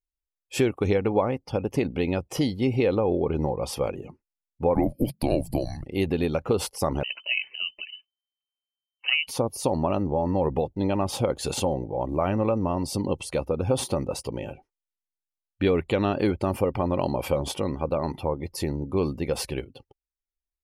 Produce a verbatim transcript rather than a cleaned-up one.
Kyrkoherde White hade tillbringat tio hela år i norra Sverige, varav åtta av dem i det lilla kustsamhället. Så att sommaren var norrbottningarnas högsäsong var Lionel en man som uppskattade hösten desto mer. Björkarna utanför panoramafönstren hade antagit sin guldiga skrud.